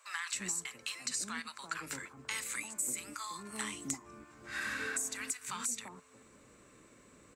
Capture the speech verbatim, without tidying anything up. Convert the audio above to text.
Mattress and indescribable comfort every single night. Stearns and Foster.